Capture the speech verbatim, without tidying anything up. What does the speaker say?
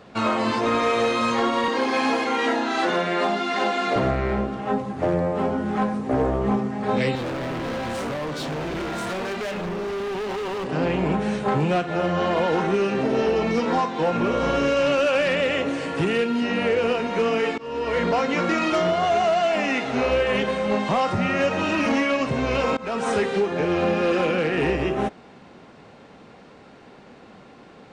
ngạt ngào hương thơm hương hoa cỏ mới, thiên nhiên gợi tôi bao nhiêu tiếng nói cười tha thiết yêu thương đắm say cuộc đời.